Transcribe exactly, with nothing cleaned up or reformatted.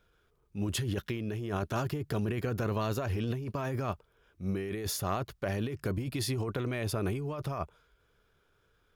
مجھے یقین نہیں آتا کہ کمرے کا دروازہ ہل نہیں پائے گا۔ میرے ساتھ پہلے کبھی کسی ہوٹل میں ایسا نہیں ہوا تھا۔